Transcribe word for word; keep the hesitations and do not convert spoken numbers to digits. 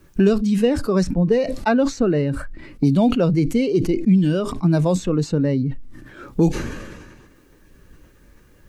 L'heure d'hiver correspondait à l'heure solaire, et donc l'heure d'été était une heure en avance sur le soleil. Au